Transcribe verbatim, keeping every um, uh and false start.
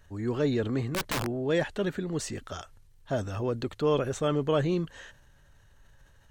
ويغير مهنته ويحترف الموسيقى. هذا هو الدكتور عصام إبراهيم.